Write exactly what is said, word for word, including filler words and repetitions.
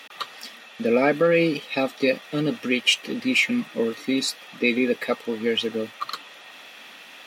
The library have the unabridged edition, or at least they did a couple of years ago.